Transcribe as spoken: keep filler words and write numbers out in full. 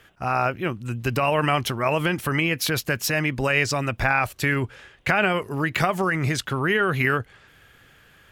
Uh, you know, the, the dollar amount's irrelevant. For me, it's just that Sammy Blais is on the path to kind of recovering his career here.